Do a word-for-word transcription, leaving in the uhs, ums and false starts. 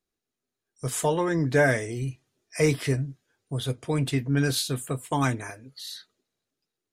The following day, Aiken was appointed Minister for Finance.